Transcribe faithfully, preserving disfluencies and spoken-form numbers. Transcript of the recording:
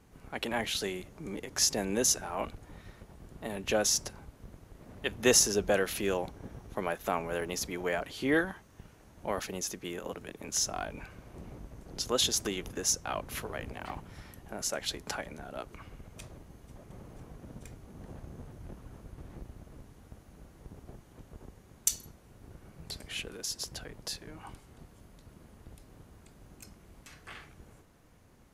I can actually extend this out and adjust if this is a better feel for my thumb, whether it needs to be way out here or if it needs to be a little bit inside. So let's just leave this out for right now, and let's actually tighten that up. Let's make sure this is tight too.